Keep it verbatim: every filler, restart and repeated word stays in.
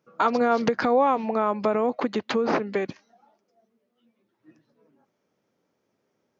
amwambika wa mwambaro wo ku gituza imbere